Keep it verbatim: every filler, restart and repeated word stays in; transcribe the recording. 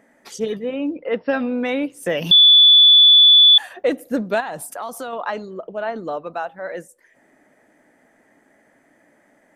kidding? It's amazing. It's the best. Also, I what I love about her is